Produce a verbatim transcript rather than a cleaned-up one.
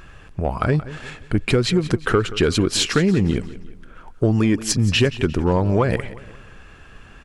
Why? Because you have the cursed Jesuit strain in you, only it's injected the wrong way.